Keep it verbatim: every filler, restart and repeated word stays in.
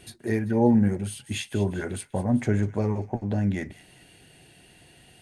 evde olmuyoruz, işte oluyoruz falan. Çocuklar okuldan geliyor.